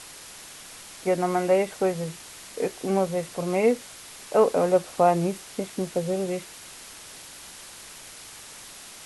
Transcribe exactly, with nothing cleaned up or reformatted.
Eu não mandei as coisas eh, uma vez por mês. Oh, olha, por falar nisso, tens que me fazer o visto.